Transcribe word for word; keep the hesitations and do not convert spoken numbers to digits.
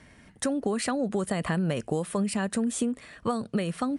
中国商务部在谈美国封杀中兴，望美方